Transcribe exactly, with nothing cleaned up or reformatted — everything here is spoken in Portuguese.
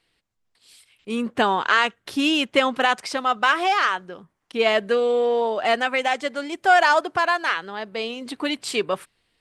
Então, aqui tem um prato que chama barreado, que é do, é na verdade é do litoral do Paraná, não é bem de Curitiba.